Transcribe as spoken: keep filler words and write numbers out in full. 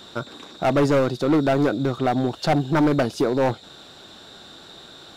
à, bây giờ thì cháu Lực đang nhận được là một trăm năm mươi bảy triệu rồi.